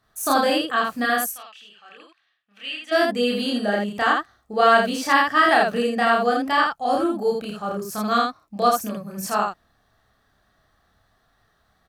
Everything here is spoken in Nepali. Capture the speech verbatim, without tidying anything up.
सधैँ आफ्ना सखीहरू वृषदेवी ललिता वा विशाखा र वृन्दावनका अरू गोपीहरूसँग बस्नुहुन्छ।